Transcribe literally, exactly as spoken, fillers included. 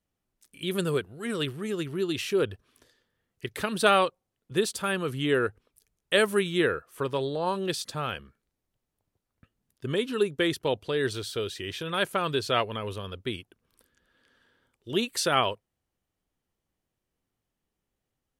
even though it really, really, really should. It comes out this time of year every year for the longest time. The Major League Baseball Players Association, and I found this out when I was on the beat, leaks out